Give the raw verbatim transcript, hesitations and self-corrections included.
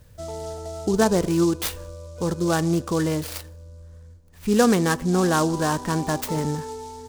Udaberri huts, orduan Nikoles. Filomenak nola uda kantatzen.